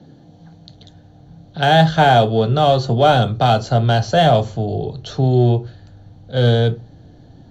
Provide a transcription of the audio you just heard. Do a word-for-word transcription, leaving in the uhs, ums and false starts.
I have not one but myself to uh,